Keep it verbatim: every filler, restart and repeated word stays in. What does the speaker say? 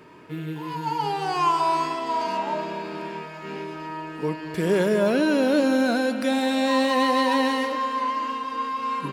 उठ गए